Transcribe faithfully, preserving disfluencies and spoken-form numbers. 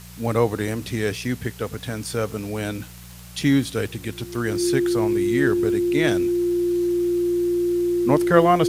went over to M T S U, picked up a ten seven win Tuesday to get to three and six on the year. But again, North Carolina's